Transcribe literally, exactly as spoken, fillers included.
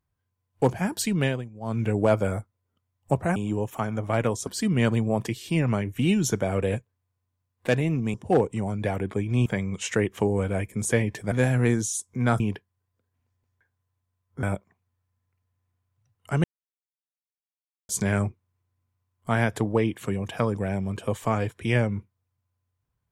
Or perhaps you merely wonder whether, or perhaps you will find the vital substance you merely want to hear my views about it, that in me port you undoubtedly need. Nothing straightforward I can say to them. There is nothing that I mean now. I had to wait for your telegram until five p m